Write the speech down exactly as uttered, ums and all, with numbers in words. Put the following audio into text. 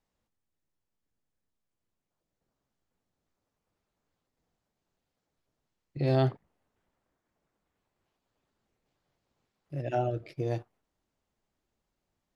Ja, ja, okay.